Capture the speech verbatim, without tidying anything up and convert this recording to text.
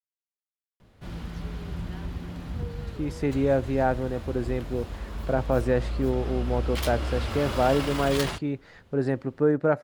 que seria viável, né? Por exemplo, para fazer, acho que o, o mototáxi acho que é válido, mas acho que, por exemplo, para eu ir para